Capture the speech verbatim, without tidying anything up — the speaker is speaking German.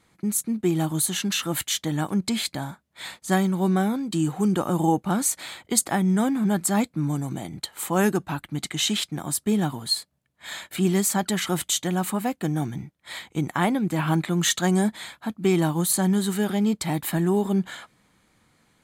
belarussischen Schriftsteller und Dichter. Sein Roman »Die Hunde Europas« ist ein neunhundert-Seiten-Monument, vollgepackt mit Geschichten aus Belarus. Vieles hat der Schriftsteller vorweggenommen. In einem der Handlungsstränge hat Belarus seine Souveränität verloren